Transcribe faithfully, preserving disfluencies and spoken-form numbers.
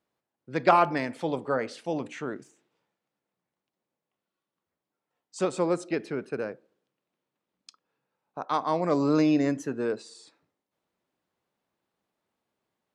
the God-man full of grace, full of truth. So, so let's get to it today. I, I want to lean into this.